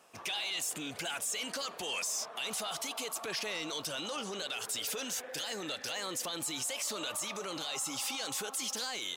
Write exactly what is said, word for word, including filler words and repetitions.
Geilsten Platz in Cottbus. Einfach Tickets bestellen unter null achtzig fünf, drei dreiundzwanzig, sechshundertsiebenunddreißig, vierundvierzig drei.